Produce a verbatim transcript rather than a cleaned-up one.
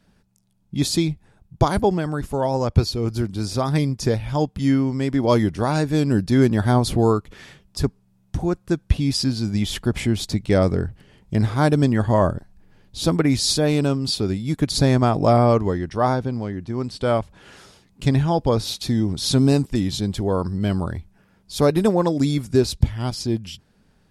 You see, Bible Memory for All episodes are designed to help you, maybe while you're driving or doing your housework, to put the pieces of these scriptures together and hide them in your heart. Somebody saying them so that you could say them out loud while you're driving, while you're doing stuff, can help us to cement these into our memory. So I didn't want to leave this passage